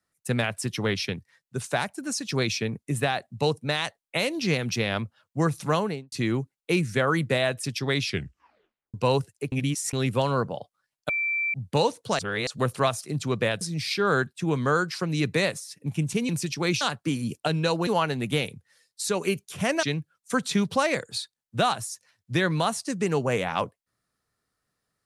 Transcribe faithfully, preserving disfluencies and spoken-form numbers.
to Matt's situation. The fact of the situation is that both Matt and Jam Jam were thrown into a very bad situation. Both exceedingly vulnerable. Both players were thrust into a bad position, ensured to emerge from the abyss and continue in situation not be a no-win on in the game. So it cannot be for two players. Thus, there must have been a way out.